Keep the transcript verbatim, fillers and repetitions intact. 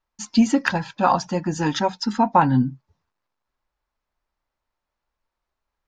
diese Kräfte aus der Gesellschaft zu verbannen.